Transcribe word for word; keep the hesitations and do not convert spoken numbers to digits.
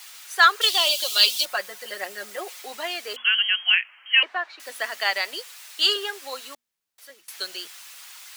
సాంప్రదాయక వైద్య పద్ధతుల రంగంలో ఉభయ దేశాల ద్వైపాక్షిక సహకారాన్ని ఈ ఎం ఓ యు ప్రోత్సహిస్తుంది.